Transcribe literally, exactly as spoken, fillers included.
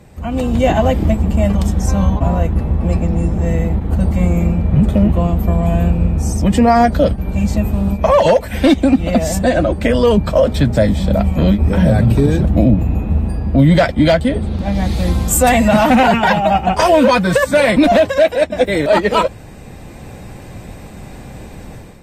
I mean, yeah, I like making candles, so I like making music, cooking, okay. going for runs. What you know how to cook? Haitian food. Oh, okay. Yeah. I'm saying, okay, little culture type shit. I feel you. I got kids. Ooh. Well, you got you got kids? I got three. Say no. I was about to say.